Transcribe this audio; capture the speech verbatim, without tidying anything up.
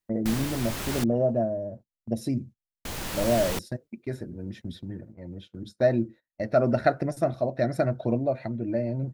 مين المفروض اللي هو ده ده صيني، اللي هو الصيني بيتكسر مش مش يعني مش مستاهل. يعني أنت لو دخلت مثلًا خبطت يعني مثلًا الكورولا الحمد لله يعني